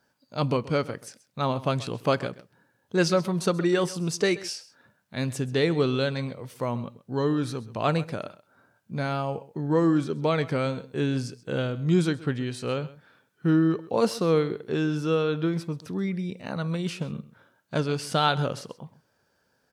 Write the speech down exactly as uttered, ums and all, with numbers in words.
I'm book perfect, and I'm a functional fuck-up. Let's learn from somebody else's mistakes. And today we're learning from Rose Barnica. Now, Rose Barnica is a music producer who also is uh, doing some three D animation as a side hustle.